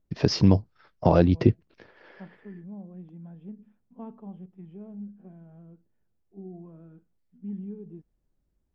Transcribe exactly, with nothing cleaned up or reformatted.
facilement, en Ouais, réalité. absolument, oui, j'imagine. Moi, quand j'étais jeune, euh, au euh, milieu des